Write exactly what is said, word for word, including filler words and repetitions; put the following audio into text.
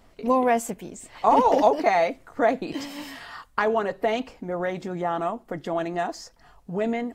More recipes. Oh, okay, great. I want to thank Mireille Giuliano for joining us. Women